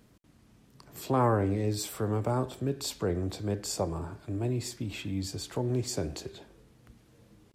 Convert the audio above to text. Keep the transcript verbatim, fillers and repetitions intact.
Flowering is from about mid-spring to mid-summer and many species are strongly scented.